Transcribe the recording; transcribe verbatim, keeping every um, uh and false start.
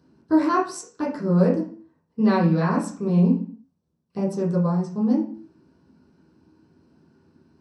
"Perhaps I could, now you ask me," answered the wise woman.